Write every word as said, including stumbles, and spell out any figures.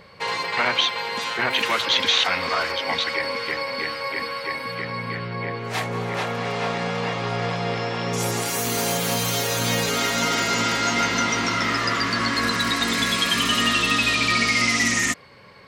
Perhaps, perhaps it was to see the sunrise once again, again, again, again, again, again, again, again, again.